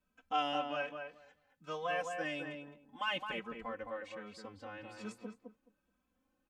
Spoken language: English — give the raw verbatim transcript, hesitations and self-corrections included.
Uh, but the last thing, my favorite part of our show sometimes, just the